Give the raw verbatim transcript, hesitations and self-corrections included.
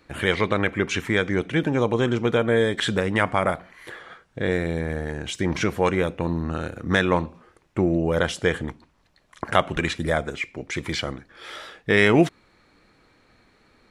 χρειαζόταν πλειοψηφία δύο τρίτων και το αποτέλεσμα ήταν εξήντα εννιά παρά ε, στην ψηφοφορία των μέλων του ερασιτέχνη. Κάπου τρεις χιλιάδες που ψηφίσανε. Ε,